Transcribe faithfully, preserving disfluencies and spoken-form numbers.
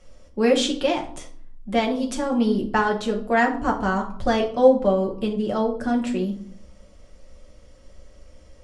Where she get? Then he told me about your grandpapa play oboe in the old country.